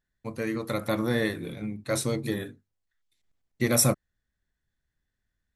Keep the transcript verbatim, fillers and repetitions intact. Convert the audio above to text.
Como te digo, tratar de, de- en caso de que quieras